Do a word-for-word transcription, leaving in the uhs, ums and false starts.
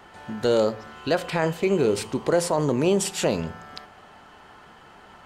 the left hand fingers to press on the main string.